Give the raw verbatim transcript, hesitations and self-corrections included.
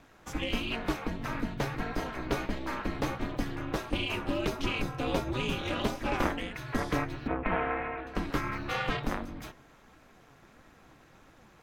Sleep. He would keep the wheel burning.